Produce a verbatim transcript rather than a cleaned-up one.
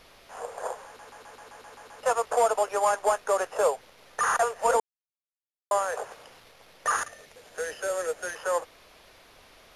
Seven portable, you're on one, go to two. Seven portable. thirty-seven to thirty-seven.